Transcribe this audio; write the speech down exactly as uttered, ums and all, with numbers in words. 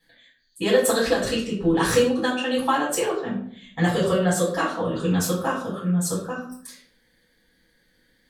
ילד צריך להתחיל טיפול הכי מוקדם שאני יכולה להציע לכם. אנחנו יכולים לעשות ככה, או יכולים לעשות ככה, או יכולים לעשות ככה.